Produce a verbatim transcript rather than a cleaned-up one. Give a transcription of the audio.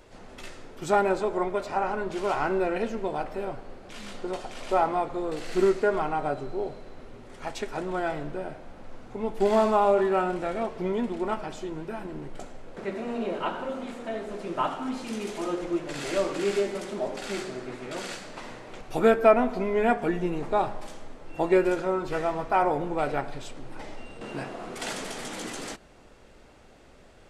부산에서 그런 거 잘하는 집을 안내를 해준 것 같아요. 그래서 또 아마 그 들을 때 많아가지고 같이 간 모양인데, 그 뭐 봉화마을이라는 데가 국민 누구나 갈 수 있는 데 아닙니까? 대통령님, 아프로디스타에서 지금 맞불 시위 벌어지고 있는데요. 이에 대해서 좀 어떻게 보고 계세요? 법에 따른 국민의 권리니까 거기에 대해서는 제가 뭐 따로 언급하지 않겠습니다. 네.